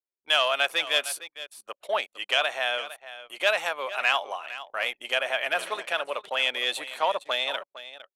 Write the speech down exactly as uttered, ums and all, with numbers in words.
No, and I think no, that's I think that's the point. You got to have you got to have a, an outline, right? You got to have, and that's really kind of what a plan is. You can call it a plan or